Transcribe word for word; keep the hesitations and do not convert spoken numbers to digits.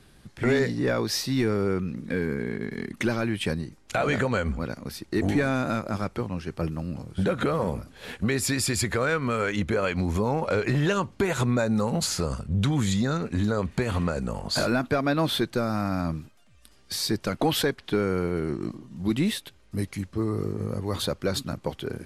Puis oui. il y a aussi euh, euh, Clara Luciani. Ah voilà. Oui, quand même. Voilà, aussi. Et Ouh. puis un, un, un rappeur dont j'ai pas le nom. D'accord. Voilà. Mais c'est quand même euh, hyper émouvant. Euh, l'impermanence, d'où vient l'impermanence? L'impermanence, c'est un, c'est un concept euh, bouddhiste, mais qui peut avoir sa place n'importe